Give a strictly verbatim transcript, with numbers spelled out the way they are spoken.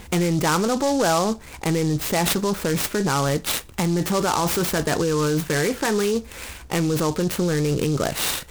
an indomitable will, and an insatiable thirst for knowledge. And Matilda also said that Leila was very friendly and was open to learning English.